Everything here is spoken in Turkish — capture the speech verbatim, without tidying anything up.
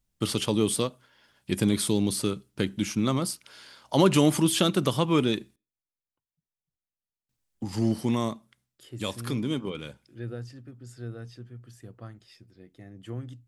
fırsat çalıyorsa yeteneksiz olması pek düşünülemez. Ama John Frusciante daha böyle ruhuna yatkın değil mi Kesinlikle. böyle? Red Hot Chili Peppers Red Hot Chili Peppers yapan kişi direkt. Yani John git